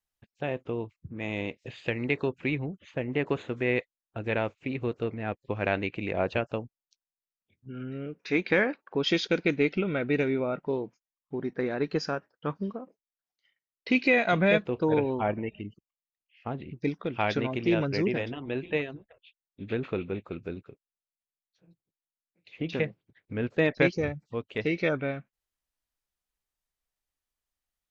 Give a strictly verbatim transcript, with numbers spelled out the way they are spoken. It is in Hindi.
ऐसा है तो मैं संडे को फ्री हूँ। संडे को सुबह अगर आप फ्री हो तो मैं आपको हराने के लिए आ जाता हूँ। हम्म, ठीक है। कोशिश करके देख लो, मैं भी रविवार को पूरी तैयारी के साथ रहूंगा। ठीक है ठीक है, अभय, तो तो फिर हारने के लिए, हाँ जी, बिल्कुल हारने के लिए चुनौती आप रेडी मंजूर है। रहना, मिलते हैं हम। बिल्कुल बिल्कुल बिल्कुल। ठीक है, चलो, मिलते हैं फिर। ठीक है। ओके। ठीक है अभय।